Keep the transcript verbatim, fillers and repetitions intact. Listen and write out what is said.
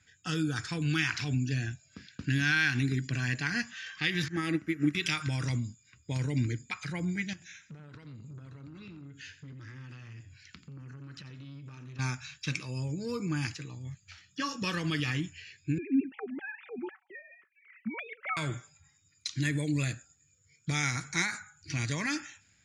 ừ à thông mẹ thông ra nè nên cái bài tá hãy mà bị mũi tiết hạ bò rồng bò rồng mấy bạ rồng ấy nè bò rồng bò rồng nó người mà này bò rồng mà chạy đi bà này là chật lò ngôi mà chật lò chó bò rồng mà dậy này vòng lẹp bà á là chó đó